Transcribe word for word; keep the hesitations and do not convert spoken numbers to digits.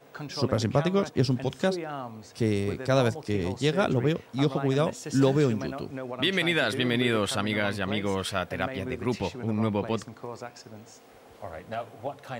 súper simpáticos, y es un podcast que cada vez que llega lo veo, y ojo, cuidado, lo veo en YouTube. Bienvenidas, bienvenidos, amigas y amigos, a Terapia de Grupo, un nuevo podcast.